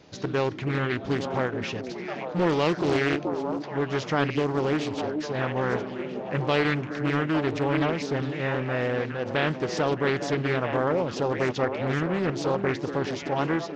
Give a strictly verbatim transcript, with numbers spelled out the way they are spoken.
to build community police partnerships. More locally, we're just trying to build relationships, and we're inviting the community to join us in, in an event that celebrates Indiana Borough, and celebrates our community, and celebrates the first responders